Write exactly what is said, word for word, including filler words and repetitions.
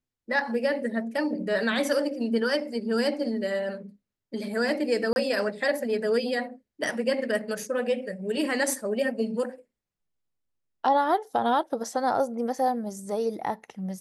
لا بجد هتكمل. ده انا عايزه اقول لك ان دلوقتي الهوايات ال- الهوايات اليدويه او الحرف اليدويه لا بجد بقت مشهوره جدا وليها ناسها وليها جمهورها. انا عارفه انا عارفه بس انا قصدي مثلا مش زي الاكل، مش